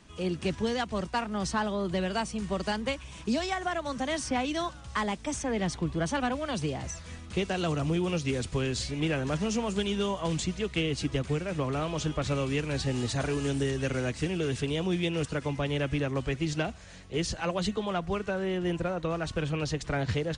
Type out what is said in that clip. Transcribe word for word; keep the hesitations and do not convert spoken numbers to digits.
el que puede aportarnos algo de verdad importante. Y hoy Álvaro Montaner se ha ido a la Casa de las Culturas. Álvaro, buenos días. ¿Qué tal, Laura? Muy buenos días. Pues mira, además nos hemos venido a un sitio que, si te acuerdas, lo hablábamos el pasado viernes en esa reunión de, de redacción y lo definía muy bien nuestra compañera Pilar López Isla. Es algo así como la puerta de, de entrada a todas las personas extranjeras